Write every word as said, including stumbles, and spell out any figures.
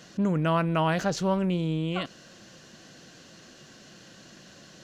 หนูนอนน้อยค่ะช่วงนี้